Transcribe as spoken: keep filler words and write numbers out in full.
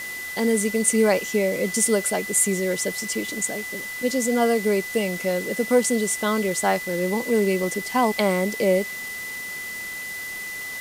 And as you can see right here, it just looks like the Caesar substitution cipher, which is another great thing, because if a person just found your cipher, they won't really be able to tell, and it